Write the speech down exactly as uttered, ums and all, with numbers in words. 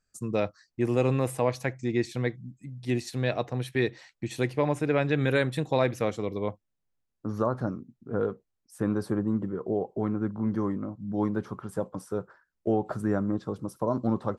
aslında yıllarını savaş taktiği geliştirmek geliştirmeye atamış bir güç rakip olmasaydı bence Miriam için kolay bir savaş olurdu bu. Zaten e, senin de söylediğin gibi o oynadığı Gungi oyunu, bu oyunda çok hırs yapması, o kızı yenmeye çalışması falan onu takdir